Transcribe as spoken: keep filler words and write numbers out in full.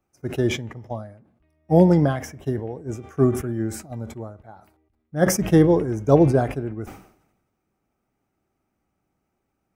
specification compliant. Only Maxi cable is approved for use on the two-wire path. Maxi cable is double jacketed with